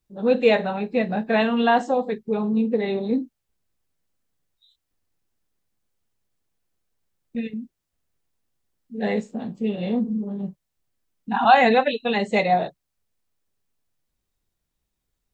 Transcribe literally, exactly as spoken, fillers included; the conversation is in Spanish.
Es muy tierno, muy tierno. Crean un lazo afectivo muy increíble. Sí, ahí está, sí. Bueno. No, es la película en serio, a ver.